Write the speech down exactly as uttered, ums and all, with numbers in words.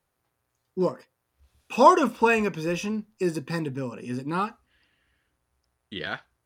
Look, part of playing a position is dependability, is it not? Yeah.